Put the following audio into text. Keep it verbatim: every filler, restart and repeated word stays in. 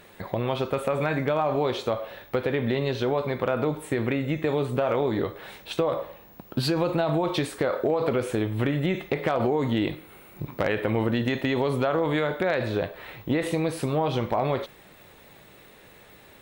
Он может осознать головой, что потребление животной продукции вредит его здоровью, что животноводческая отрасль вредит экологии, поэтому вредит и его здоровью опять же. Если мы сможем помочь